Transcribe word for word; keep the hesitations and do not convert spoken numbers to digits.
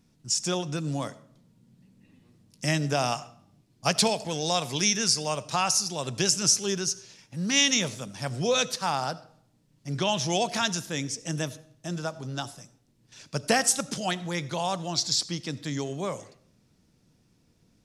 And still it didn't work. And uh, I talk with a lot of leaders, a lot of pastors, a lot of business leaders, and many of them have worked hard and gone through all kinds of things, and they've ended up with nothing. But that's the point where God wants to speak into your world.